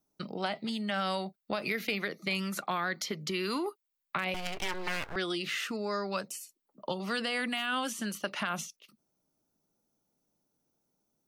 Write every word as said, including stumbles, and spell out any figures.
Let me know what your favorite things are to do. I am not really sure what's over there now since the past